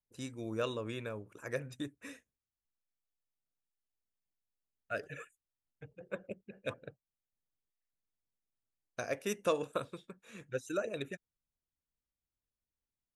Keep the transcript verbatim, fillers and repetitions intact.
تيجوا ويلا بينا والحاجات دي. أي- اكيد طبعا. بس لا يعني في